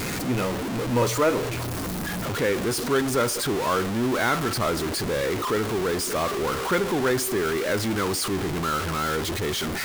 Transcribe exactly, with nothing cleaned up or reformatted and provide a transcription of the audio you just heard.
you know, most readily. Okay, this brings us to our new advertiser today, critical race dot org. Critical race theory, as you know, is sweeping American higher education.